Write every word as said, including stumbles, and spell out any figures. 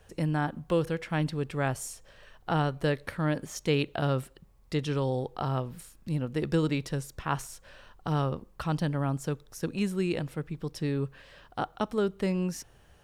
in that both are trying to address uh, the current state of digital, of, you know, the ability to pass uh, content around so so easily and for people to uh, upload things.